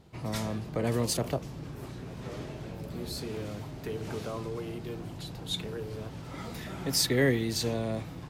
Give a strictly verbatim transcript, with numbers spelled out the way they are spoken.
um, but everyone stepped up. You see uh, David go down the way he did. How scary is that? It's scary. He's uh,